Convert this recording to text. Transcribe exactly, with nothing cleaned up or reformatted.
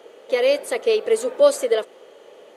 chiarezza che i presupposti della